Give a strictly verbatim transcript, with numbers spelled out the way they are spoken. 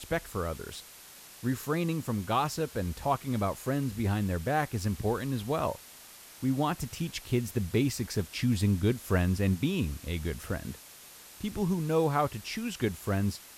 respect for others. Refraining from gossip and talking about friends behind their back is important as well. We want to teach kids the basics of choosing good friends and being a good friend. People who know how to choose good friends